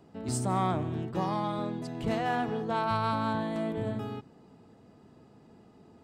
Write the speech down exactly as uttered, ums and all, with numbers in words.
Your son gone to Carolina.